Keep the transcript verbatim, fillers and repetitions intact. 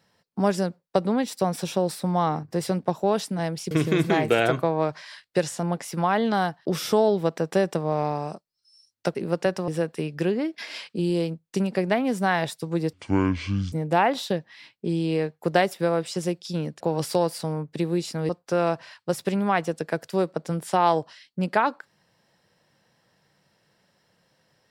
можно подумать, что он сошел с ума. То есть он похож на эм си, если вы знаете, такого перса, максимально ушел вот от этого, вот этого из этой игры, и ты никогда не знаешь, что будет в твоей жизни дальше, и куда тебя вообще закинет, такого социума привычного. Вот воспринимать это как твой потенциал, не как